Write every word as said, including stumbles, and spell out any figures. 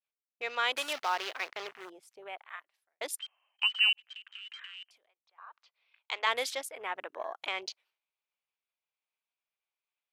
Your mind and your body aren't going to be used to it at first. It will take you time to adapt, and that is just inevitable. And